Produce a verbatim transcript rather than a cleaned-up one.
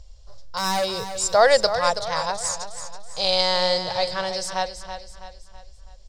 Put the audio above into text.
I started the podcast, and I kind of just had